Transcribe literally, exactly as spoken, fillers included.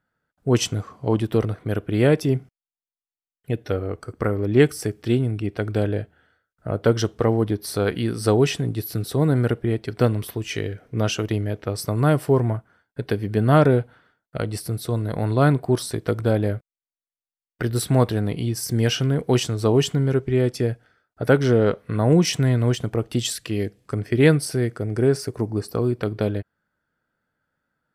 очных аудиторных мероприятий. Это, как правило, лекции, тренинги и так далее. А также проводятся и заочные, дистанционные мероприятия. В данном случае в наше время это основная форма. Это вебинары, дистанционные онлайн-курсы и так далее. Предусмотрены и смешанные очно-заочные мероприятия, а также научные, научно-практические конференции, конгрессы, круглые столы и так далее.